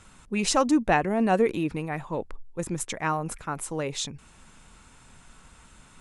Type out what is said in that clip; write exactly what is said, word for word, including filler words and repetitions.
"We shall do better another evening, I hope," was Mister Allen's consolation.